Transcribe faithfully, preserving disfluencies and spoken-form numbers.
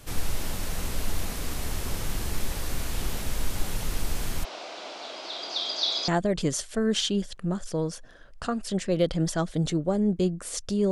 Gathered his fur-sheathed muscles, concentrated himself into one big steel